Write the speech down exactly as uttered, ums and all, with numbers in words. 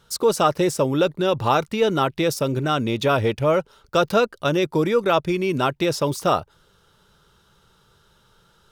UNESCO સાથે સંલગ્ન ભારતીય નાટ્ય સંઘના નેજા હેઠળ કથક અને કોરિયોગ્રાફીની નાટ્ય સંસ્થા